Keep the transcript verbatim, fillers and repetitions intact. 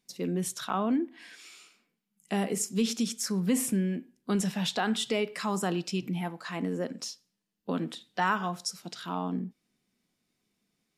wir misstrauen, äh, ist wichtig zu wissen, unser Verstand stellt Kausalitäten her, wo keine sind. Und darauf zu vertrauen,